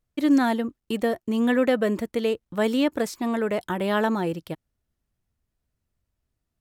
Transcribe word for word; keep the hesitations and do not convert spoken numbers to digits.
എന്നിരുന്നാലും, ഇത് നിങ്ങളുടെ ബന്ധത്തിലെ വലിയ പ്രശ്നങ്ങളുടെ അടയാളമായിരിക്കാം.